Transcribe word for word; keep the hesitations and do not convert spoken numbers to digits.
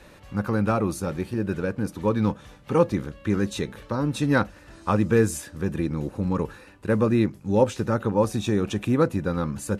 na kalendaru za dve hiljade devetnaestu godinu protiv pilećeg pamćenja, ali bez vedrinu u humoru. Treba li uopšte takav osjećaj očekivati da nam satir